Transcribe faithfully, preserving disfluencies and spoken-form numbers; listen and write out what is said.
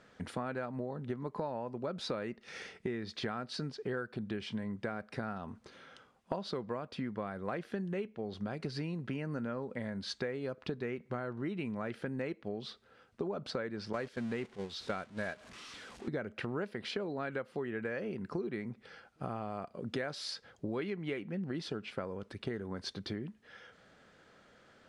And find out more and give them a call. The website is johnsons air conditioning dot com. Also brought to you by Life in Naples magazine. Be in the know and stay up to date by reading Life in Naples. The website is life in naples dot net. We got a terrific show lined up for you today, including uh, guests William Yeatman, research fellow at the Cato Institute.